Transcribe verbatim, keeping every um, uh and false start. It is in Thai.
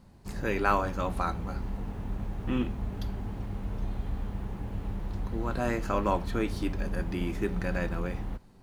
เคยเล่าให้เขาฟังป่ะอืมกูว่าถ้าให้เขาลองช่วยคิดอาจจะดีขึ้นก็ได้นะเว้ย